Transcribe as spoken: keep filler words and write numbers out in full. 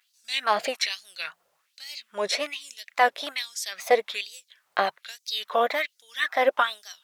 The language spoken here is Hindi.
मैं माफ़ी चाहूँगा, पर मुझे नहीं लगता कि मैं उस अवसर के लिए आपका केक ऑर्डर पूरा कर पाऊँगा।